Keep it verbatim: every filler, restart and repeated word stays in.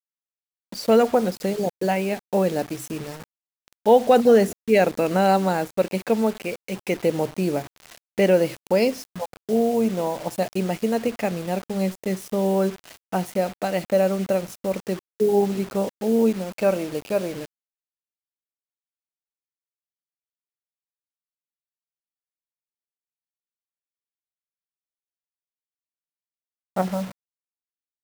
Solo cuando estoy en la playa o en la piscina. O cuando despierto, nada más, porque es como que, eh, que te motiva. Pero después, no, uy, no. O sea, imagínate caminar con este sol hacia para esperar un transporte público. Uy, no, qué horrible, qué horrible. Ajá.